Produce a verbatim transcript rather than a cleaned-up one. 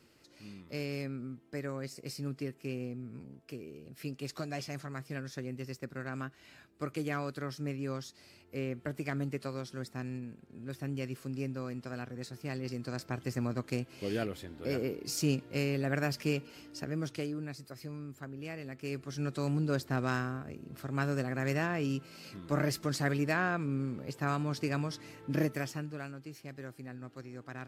Mm. Eh, pero es, es inútil que, que, en fin, que esconda esa información a los oyentes de este programa, porque ya otros medios, eh, prácticamente todos lo están, lo están ya difundiendo en todas las redes sociales y en todas partes, de modo que... Pues ya lo siento. Ya. Eh, sí, eh, la verdad es que sabemos que hay una situación familiar en la que pues no todo el mundo estaba informado de la gravedad y mm. por responsabilidad mm, estábamos, digamos, retrasando la noticia, pero al final no ha podido parar